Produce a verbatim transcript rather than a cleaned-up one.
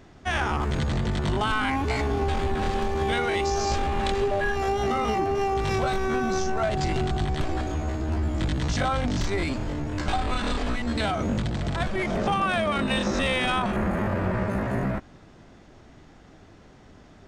Black. Lewis. Move. Weapons ready. Jonesy. Cover the window. Heavy fire on this here.